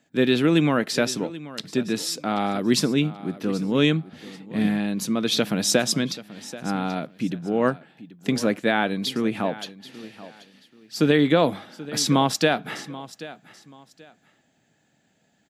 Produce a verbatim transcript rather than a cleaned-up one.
that is really more accessible. Really more accessible. Did this uh, recently uh, with Dylan Wiliam and some other stuff on assessment, uh, Pete DeBoer, things like that, and it's really helped. So there you go, a small step.